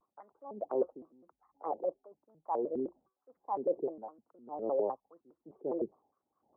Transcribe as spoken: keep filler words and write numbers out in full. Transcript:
unplanned openings at the fifty thousand six hundred ninety megawatt, which is